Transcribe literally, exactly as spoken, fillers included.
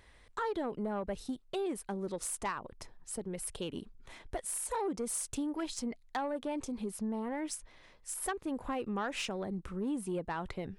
"I don't know, but he is a little stout," said Miss Katy, "but so distinguished and elegant in his manners, something quite martial and breezy about him."